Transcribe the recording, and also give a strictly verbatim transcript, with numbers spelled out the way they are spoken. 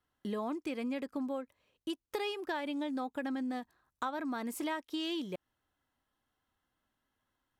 Loan തിരഞ്ഞെടുക്കുമ്പോൾ ഇത്രയും കാര്യങ്ങൾ നോക്കണമെന്ന് അവർ മനസിലാക്കിയേയില്ല.